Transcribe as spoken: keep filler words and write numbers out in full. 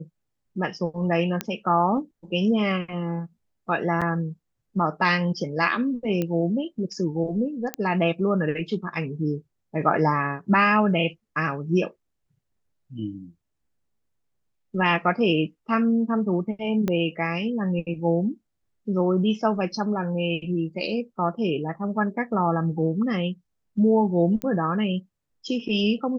Bạn xuống đấy nó sẽ có một cái nhà gọi là bảo tàng triển lãm về gốm ấy, lịch sử gốm ấy rất là đẹp luôn. Ở đấy chụp ảnh thì phải gọi là bao đẹp ảo diệu. Ừ. Và có thể thăm thăm thú thêm về cái làng nghề gốm, rồi đi sâu vào trong làng nghề thì sẽ có thể là tham quan các lò làm gốm này, mua gốm ở đó này. Chi phí không